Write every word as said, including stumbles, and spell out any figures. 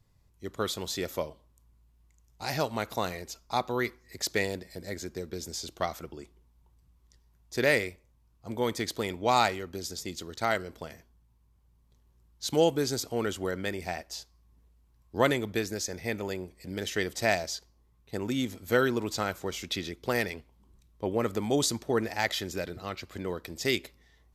your personal C F O. I help my clients operate, expand, and exit their businesses profitably. Today, I'm going to explain why your business needs a retirement plan. Small business owners wear many hats. Running a business and handling administrative tasks can leave very little time for strategic planning, but one of the most important actions that an entrepreneur can take